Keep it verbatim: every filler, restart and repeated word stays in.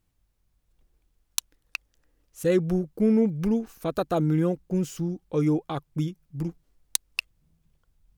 Saibu kunu blu fatata miliyong kunsu oyo akpi blu.